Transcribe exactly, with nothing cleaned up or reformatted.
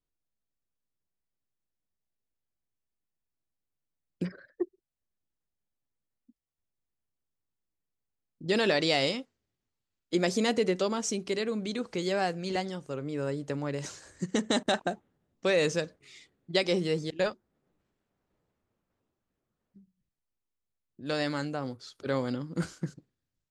Yo no lo haría, ¿eh? Imagínate, te tomas sin querer un virus que lleva mil años dormido y te mueres. Puede ser. Ya que es deshielo, lo demandamos, pero bueno.